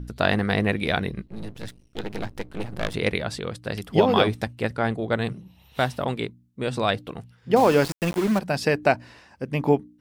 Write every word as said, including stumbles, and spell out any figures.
tai enemmän energiaa, niin, niin se pitäisi jotenkin lähteä kyllä ihan täysin eri asioista. Ja sitten huomaa joo, yhtäkkiä, että kahden kuukauden päästä onkin myös laihtunut. Joo, joo, ja sitten niin kuin ymmärtää se, että, että niin kuin